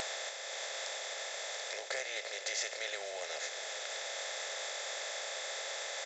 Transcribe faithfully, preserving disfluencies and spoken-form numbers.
Ну, каретный десять миллионов.